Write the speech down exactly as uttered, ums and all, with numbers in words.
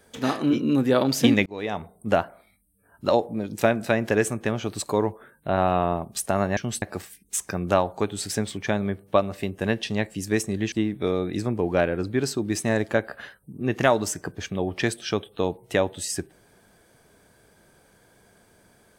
Да, и, надявам се. И не го ям, да. да о, това, е, това е интересна тема, защото скоро а, стана някакъв скандал, който съвсем случайно ми попадна в интернет, че някакви известни личности а, извън България, разбира се, обяснявали как не трябва да се къпеш много често, защото то, тялото си се